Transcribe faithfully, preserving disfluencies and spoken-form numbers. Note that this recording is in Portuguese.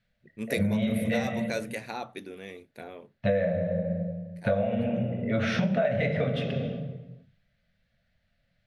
Não tem como Me- aprofundar por causa que é me- rápido, né? E tal. é, então, Caraca. eu chutaria que é o TikTok.